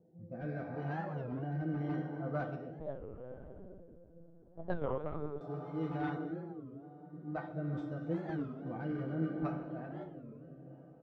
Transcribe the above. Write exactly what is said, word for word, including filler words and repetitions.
يتعلق بها من أهم مباحث بحثا مستقلا معينا